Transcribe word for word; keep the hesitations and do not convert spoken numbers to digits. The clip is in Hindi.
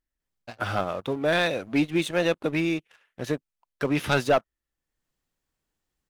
हाँ, तो मैं बीच-बीच में जब कभी ऐसे कभी फँस जा